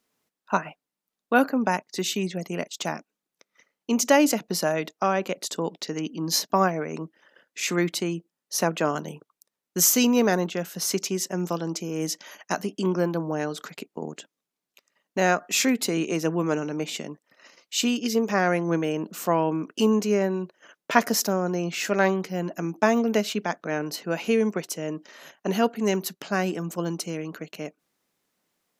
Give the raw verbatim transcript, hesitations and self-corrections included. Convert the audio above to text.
Hi, welcome back to She's Ready, Let's Chat. In today's episode, I get to talk to the inspiring Shruti Saujani, the Senior Manager for Cities and Volunteers at the England and Wales Cricket Board. Now, Shruti is a woman on a mission. She is empowering women from Indian, Pakistani, Sri Lankan and Bangladeshi backgrounds who are here in Britain and helping them to play and volunteer in cricket.